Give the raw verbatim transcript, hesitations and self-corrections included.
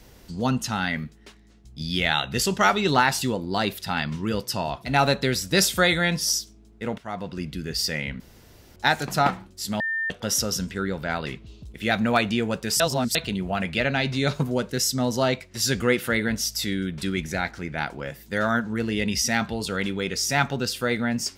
one time. Yeah, this will probably last you a lifetime, real talk. And now that there's this fragrance, it'll probably do the same. At the top, smell like Qissa's Imperial Valley. If you have no idea what this smells like and you want to get an idea of what this smells like, this is a great fragrance to do exactly that with. There aren't really any samples or any way to sample this fragrance.